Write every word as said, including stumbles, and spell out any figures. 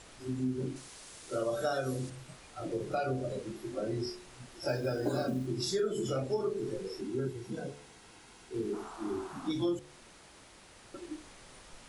trabajaron, aportaron para que este país salga adelante, hicieron sus aportes a la seguridad social, eh, eh, y con